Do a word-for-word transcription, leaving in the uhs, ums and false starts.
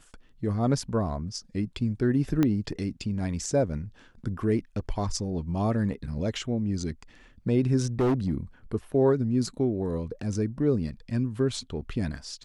Johannes Brahms, eighteen thirty-three to eighteen ninety-seven, the great apostle of modern intellectual music, made his debut before the musical world as a brilliant and versatile pianist.